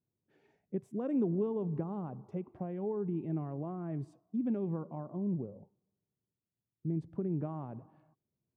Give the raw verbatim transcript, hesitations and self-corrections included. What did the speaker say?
It's letting the will of God take priority in our lives, even over our own will. It means putting God